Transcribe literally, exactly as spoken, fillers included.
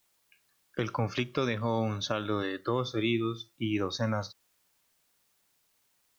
El conflicto dejó un saldo de dos heridos y docenas